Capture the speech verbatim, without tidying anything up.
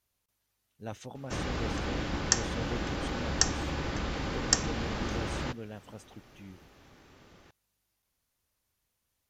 La formation des frères recevait toute son attention, tout comme la modernisation de l'infrastructure.